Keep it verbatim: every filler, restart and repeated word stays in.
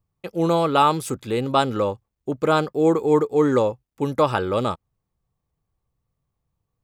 उंडो लांब सुतलेन बांदलो, उपरांत ओड ओड ओडलो, पूण तो हाल्लो ना.